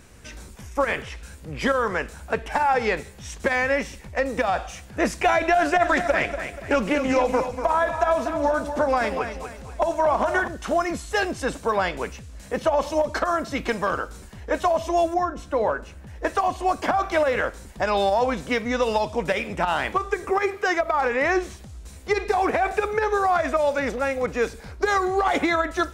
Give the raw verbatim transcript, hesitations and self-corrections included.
French, German, Italian, Spanish, and Dutch. This guy does everything. He'll give you over five thousand words per language, over one hundred twenty sentences per language. It's also a currency converter. It's also a word storage. It's also a calculator, and it'll always give you the local date and time. But the great thing about it is, you don't have to memorize all these languages. They're right here at your